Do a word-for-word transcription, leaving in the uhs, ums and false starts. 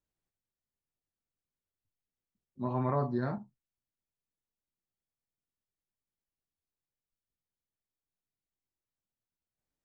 مغامرات دي، ها؟